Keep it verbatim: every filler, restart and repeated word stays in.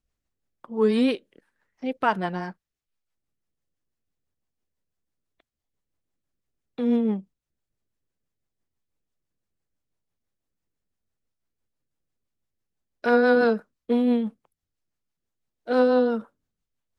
อุ้ยให้ปั่นนะนะอืมเอออืมเออ